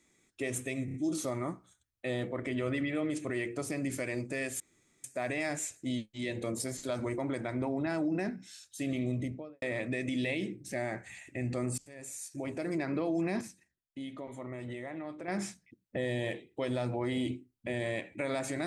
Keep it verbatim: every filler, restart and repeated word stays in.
que esté en curso, ¿no? Eh, porque yo divido mis proyectos en diferentes tareas y, y entonces las voy completando una a una sin ningún tipo de, de delay. O sea, entonces voy terminando unas y conforme llegan otras, eh, pues las voy eh, relacionando.